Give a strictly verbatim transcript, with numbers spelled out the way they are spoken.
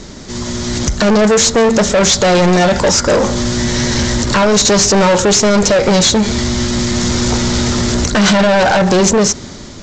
I never spent the first day in medical school. I was just an ultrasound technician. I had a, a business